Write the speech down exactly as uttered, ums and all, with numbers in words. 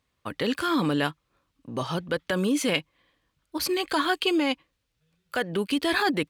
Hotel کا عملہ بہت بدتمیز ہے۔ اس نے کہا کہ میں کدو کی طرح دکھ